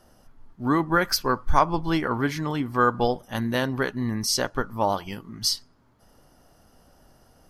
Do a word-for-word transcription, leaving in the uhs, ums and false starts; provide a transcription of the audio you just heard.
Rubrics were probably originally verbal and then written in separate volumes.